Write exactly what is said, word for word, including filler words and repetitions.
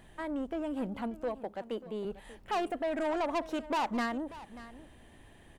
อันนี้ก็ยังเห็นทำตัวปกติดีใครจะไปรู้หรอกว่าเขาคิดแบบนั้น